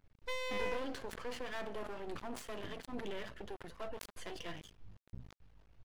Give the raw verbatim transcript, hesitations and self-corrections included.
De Bell trouve préférable d'avoir une grande salle rectangulaire plutôt que trois petites salles carrées.